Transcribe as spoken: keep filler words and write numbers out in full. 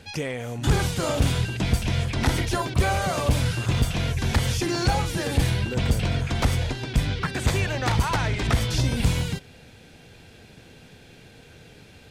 Damn. Crystal, look at your girl. She loves it. Look at her. I can see it in her eyes. She